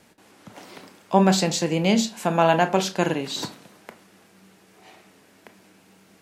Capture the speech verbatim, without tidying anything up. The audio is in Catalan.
Home sense diners fa mal anar pels carrers.